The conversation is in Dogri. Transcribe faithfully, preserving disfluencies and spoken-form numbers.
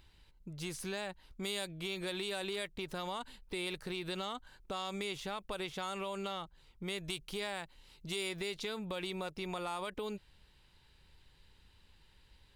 जिसलै में अग्गें ग'ली आह्‌ली हट्टी थमां तेल खरीदना आं तां म्हेशा परेशान रौह्‌न्ना आं। में दिक्खेआ ऐ जे एह्दे च बड़ी मती मलाबट होंदी ऐ।